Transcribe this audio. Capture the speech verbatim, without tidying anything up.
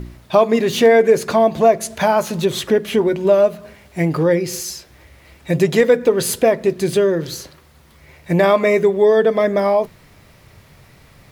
Help me to share this complex passage of Scripture with love and grace, and to give it the respect it deserves. And now may the word of my mouth